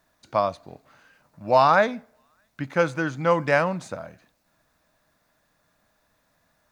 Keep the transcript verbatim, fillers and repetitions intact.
as possible. Why? Because there's no downside.